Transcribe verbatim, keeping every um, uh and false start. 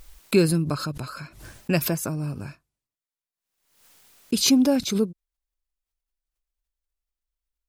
Gözüm baxa-baxa, nəfəs ala-ala. İçimdə açılıb